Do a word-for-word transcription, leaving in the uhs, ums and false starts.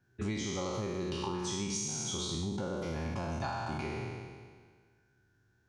Preso dalla fede del collezionista, sostenuta da finalità didattiche.